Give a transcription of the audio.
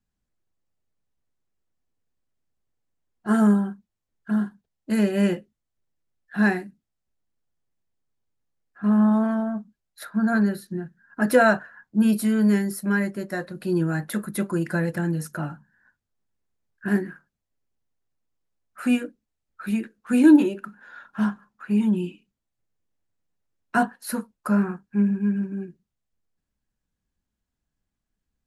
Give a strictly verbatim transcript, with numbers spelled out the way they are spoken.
ああ、あ、ええええ。はい。はあ、そうなんですね。あ、じゃあ、にじゅうねん住まれてた時にはちょくちょく行かれたんですか？あの、冬、冬、冬に行く。あ、冬に。あ、そっか。うん、うん、うん。